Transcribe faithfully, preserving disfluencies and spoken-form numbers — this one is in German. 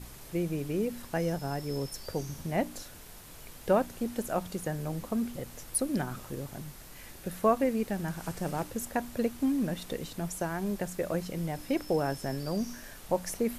w w w punkt freie radios punkt net. Dort gibt es auch die Sendung komplett zum Nachhören. Bevor wir wieder nach Atahualpa blicken, möchte ich noch sagen, dass wir euch in der Februarsendung Roxley